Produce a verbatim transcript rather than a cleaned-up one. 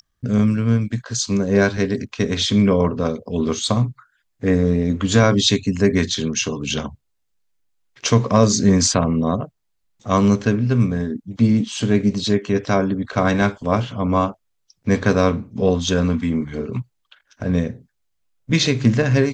Ömrümün bir kısmını eğer hele ki eşimle orada olursam eee, güzel bir şekilde geçirmiş olacağım. Çok az insanla anlatabildim mi? Bir süre gidecek yeterli bir kaynak var ama ne kadar olacağını bilmiyorum. Hani bir şekilde her